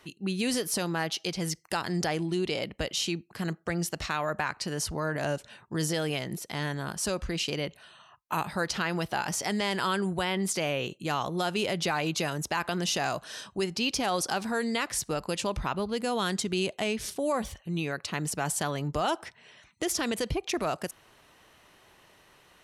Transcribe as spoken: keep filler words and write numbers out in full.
we use it so much, it has gotten diluted, but she kind of brings the power back to this word of resilience, and uh, so appreciated uh, her time with us. And then on Wednesday, y'all, Lovey Ajayi Jones back on the show with details of her next book, which will probably go on to be a fourth New York Times bestselling book. This time it's a picture book. It's